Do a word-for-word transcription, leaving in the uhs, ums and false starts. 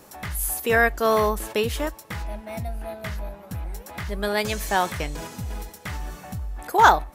spherical spaceship? The Millennium Falcon. Cool.